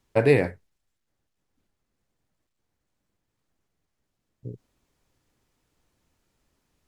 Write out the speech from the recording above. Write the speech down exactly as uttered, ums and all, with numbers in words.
Ada ya?